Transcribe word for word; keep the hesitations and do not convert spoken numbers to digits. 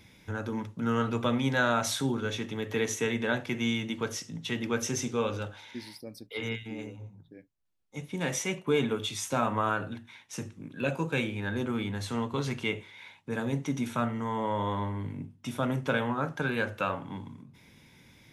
È una, dom- una dopamina assurda, cioè ti metteresti a ridere anche di, di qualsi- cioè, di qualsiasi cosa. Di sostanze psicoattive, E, sì. e fino a se è quello ci sta, ma l- se- la cocaina, l'eroina sono cose che veramente ti fanno, ti fanno entrare in un'altra realtà.